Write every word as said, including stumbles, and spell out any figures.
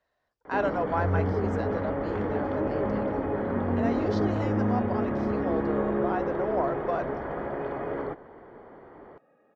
I don't know why my keys ended up being there, but they did. And I usually hang them up on a key holder by the door, but